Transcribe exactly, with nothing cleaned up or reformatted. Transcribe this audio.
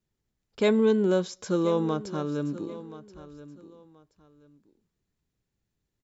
Cameron loves Telur Mata Lembu.